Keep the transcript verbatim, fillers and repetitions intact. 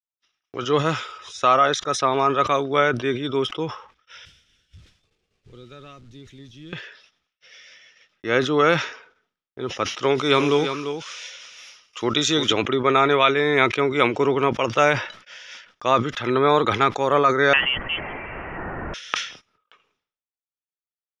और जो है सारा इसका सामान रखा हुआ है, देखिए दोस्तों। और इधर आप देख लीजिए, यह जो है इन पत्थरों की हम लोग हम लोग छोटी सी एक झोंपड़ी बनाने वाले हैं यहाँ, क्योंकि हमको रुकना पड़ता है काफ़ी ठंड में और घना कोहरा लग रहा है।